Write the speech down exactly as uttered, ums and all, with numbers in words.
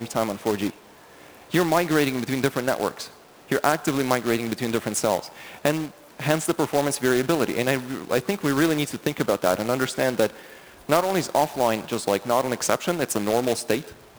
time on four G. You're migrating between different networks. You're actively migrating between different cells. And hence the performance variability. And I, I think we really need to think about that and understand that not only is offline just like not an exception, it's a normal state.